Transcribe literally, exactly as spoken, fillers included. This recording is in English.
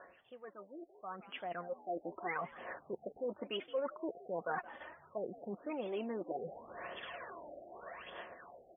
He was a weak find to tread on the table's house, which appeared to be full of quicksilver, so it was continually moving.